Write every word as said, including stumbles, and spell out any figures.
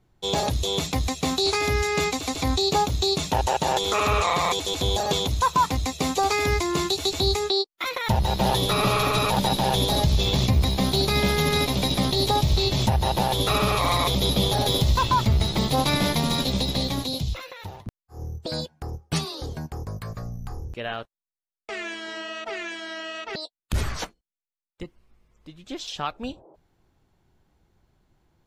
Get out. Did, did you just shock me?